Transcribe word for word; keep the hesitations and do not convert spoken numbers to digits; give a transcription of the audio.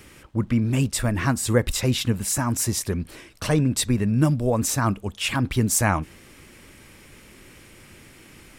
would be made to enhance the reputation of the sound system, claiming to be the number one sound or champion sound.